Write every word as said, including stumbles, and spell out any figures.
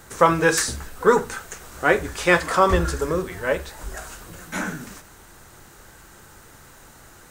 from this group, right? You can't come into the movie, right?